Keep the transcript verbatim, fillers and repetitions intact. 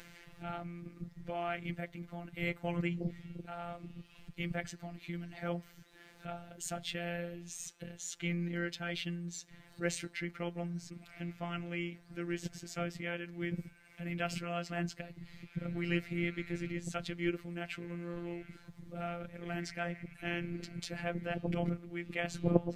um, by impacting upon air quality, um, impacts upon human health, uh, such as uh, skin irritations, respiratory problems, and finally the risks associated with an industrialised landscape. Uh, we live here because it is such a beautiful natural and rural uh, landscape, and to have that dotted with gas wells